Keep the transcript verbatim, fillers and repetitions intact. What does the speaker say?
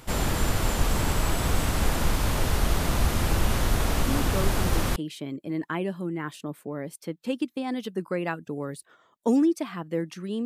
Vacation in an Idaho national forest to take advantage of the great outdoors, only to have their dream